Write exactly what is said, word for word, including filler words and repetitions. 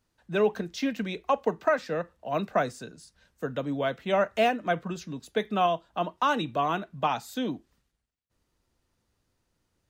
there will continue to be upward pressure on prices. For W Y P R and my producer Luke Spicknall, I'm Anirban Basu.